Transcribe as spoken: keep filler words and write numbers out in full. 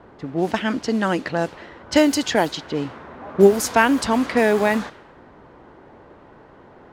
to Wolverhampton nightclub turned to tragedy. Wolves fan Tom Kerwin